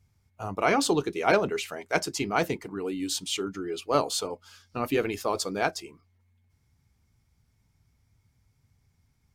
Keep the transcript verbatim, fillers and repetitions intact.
Um, but I also look at the Islanders, Frank. That's a team I think could really use some surgery as well. So I don't know if you have any thoughts on that team.